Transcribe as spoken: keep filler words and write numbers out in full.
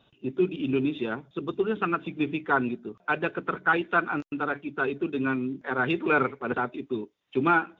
itu di Indonesia sebetulnya sangat signifikan gitu. Ada keterkaitan antara kita itu dengan era Hitler pada saat itu. Cuma